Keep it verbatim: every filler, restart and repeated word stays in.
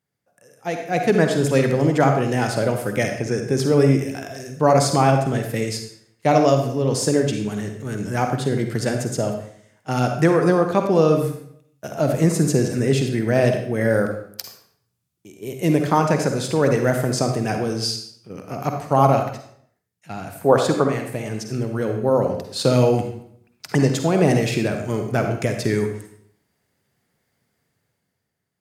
I, I could mention this later, but let me drop it in now so I don't forget, because this really uh, brought a smile to my face. Gotta love a little synergy when it when the opportunity presents itself. Uh, there were there were a couple of of instances in the issues we read where, in the context of the story, they referenced something that was a, a product uh, for Superman fans in the real world. So, in the Toyman issue that we'll, that we'll get to,